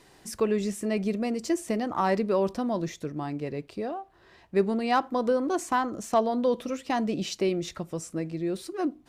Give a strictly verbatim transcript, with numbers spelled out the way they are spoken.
psikolojisine girmen için senin ayrı bir ortam oluşturman gerekiyor. Ve bunu yapmadığında sen salonda otururken de işteymiş kafasına giriyorsun ve